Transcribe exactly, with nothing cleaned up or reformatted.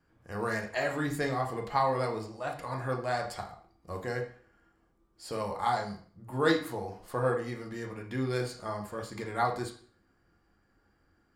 and ran everything off of the power that was left on her laptop, okay? So I'm grateful for her to even be able to do this, um, for us to get it out this